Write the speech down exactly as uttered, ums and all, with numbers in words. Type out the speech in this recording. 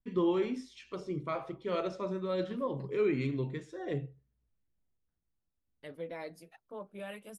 E dois, tipo assim, fa- fiquei horas fazendo ela de novo. Eu ia enlouquecer. É verdade. Pô, pior é que eu